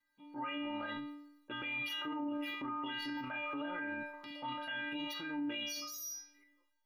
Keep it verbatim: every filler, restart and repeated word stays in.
Railman, the bench coach, replaced McLaren on an interim basis.